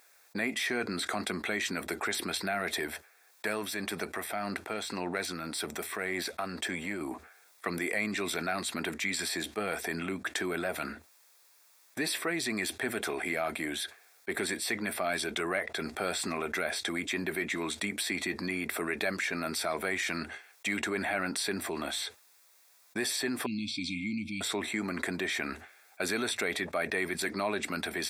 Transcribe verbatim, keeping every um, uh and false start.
Nate Sheridan's contemplation of the Christmas narrative delves into the profound personal resonance of the phrase "unto you" from the angel's announcement of Jesus' birth in Luke two eleven. This phrasing is pivotal, he argues, because it signifies a direct and personal address to each individual's deep-seated need for redemption and salvation due to inherent sinfulness. This sinfulness is a universal human condition, as illustrated by David's acknowledgement of his